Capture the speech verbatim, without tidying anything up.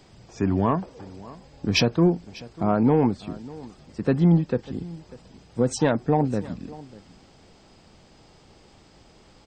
C'est loin ? Le château ? Ah non, monsieur. C'est à dix minutes à pied. Voici un plan de la ville.